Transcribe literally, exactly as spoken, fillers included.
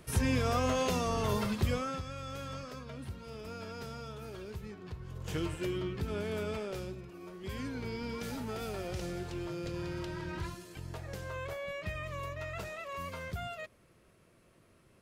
Siyah gözlerin çözülen bilmece.